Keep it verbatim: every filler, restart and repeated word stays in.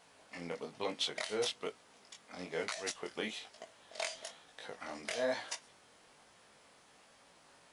end up with a blunt circuit first, but there you go, very quickly. Cut around there.